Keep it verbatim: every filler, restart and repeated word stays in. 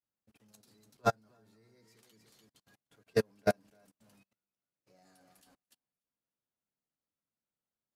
kutokea undani.